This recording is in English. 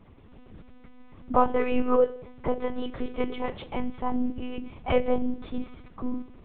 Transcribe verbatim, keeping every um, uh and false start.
Boundary Road, Catholic Little Church and Saint Louis Adventist School.